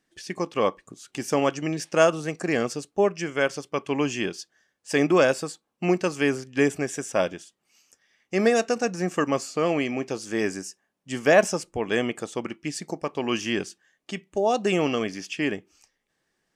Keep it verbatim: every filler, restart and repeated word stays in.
psicotrópicos, que são administrados em crianças por diversas patologias, sendo essas muitas vezes desnecessárias. Em meio a tanta desinformação e, muitas vezes, diversas polêmicas sobre psicopatologias que podem ou não existirem,